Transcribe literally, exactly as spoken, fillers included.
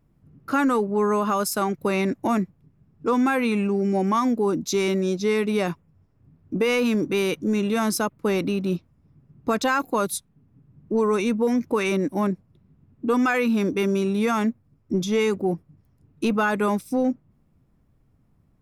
Kano wuro Hausanko'en on, ɗo mari lumo mango je Nigeria be himɓe miliyon sappo e ɗiɗi. Port Harcourt wuro Ibonko'en on, ɗo mari himɓe miliyon jego. Ibadan fu